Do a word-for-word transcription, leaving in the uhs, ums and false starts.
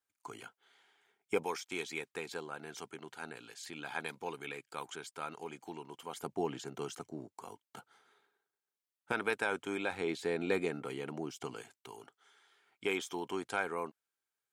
paikkoja. Ja Bosch tiesi, ettei sellainen sopinut hänelle, sillä hänen polvileikkauksestaan oli kulunut vasta puolisentoista kuukautta. Hän vetäytyi läheiseen legendojen muistolehtoon ja istuutui Tyrone